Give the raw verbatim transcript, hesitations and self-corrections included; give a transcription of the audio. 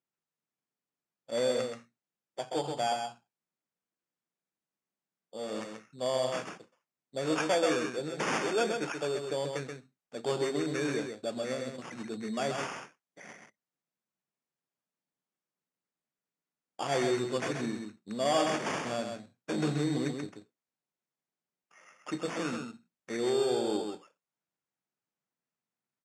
É, acordar. É, nossa. Mas eu falei, eu, não, eu lembro que você falou que ontem acordei uma e meia da manhã e não consegui dormir mais. Ai, eu não consegui. Nossa, cara, eu dormi muito. Tipo assim, eu...